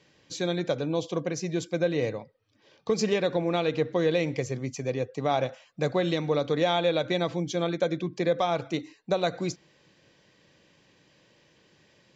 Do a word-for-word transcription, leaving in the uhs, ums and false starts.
del nostro presidio ospedaliero. Consigliere comunale che poi elenca i servizi da riattivare, da quelli ambulatoriali alla piena funzionalità di tutti i reparti, dall'acquisto